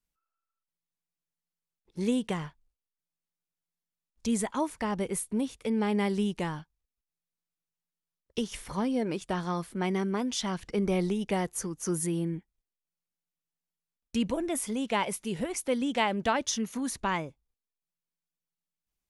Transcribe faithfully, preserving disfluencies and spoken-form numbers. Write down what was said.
Liga. Diese Aufgabe ist nicht in meiner Liga. Ich freue mich darauf, meiner Mannschaft in der Liga zuzusehen. Die Bundesliga ist die höchste Liga im deutschen Fußball.